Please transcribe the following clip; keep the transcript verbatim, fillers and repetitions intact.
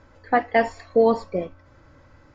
quite exhausted.